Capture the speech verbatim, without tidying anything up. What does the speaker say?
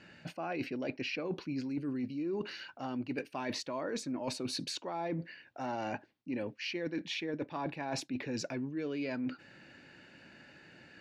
If you like the show, please leave a review, um, give it five stars, and also subscribe. Uh, you know, share the share the podcast, because I really am